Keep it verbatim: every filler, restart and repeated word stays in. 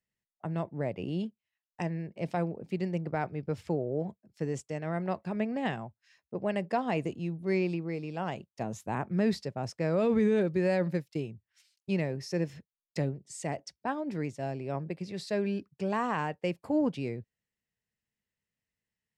I'm not ready. And if I if you didn't think about me before for this dinner, I'm not coming now. But when a guy that you really, really like does that, most of us go, oh, I'll be there, I'll be there in fifteen. You know, sort of don't set boundaries early on because you're so glad they've called you.